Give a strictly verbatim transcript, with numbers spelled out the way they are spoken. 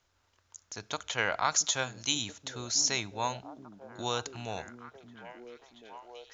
The doctor asked leave to say one word more.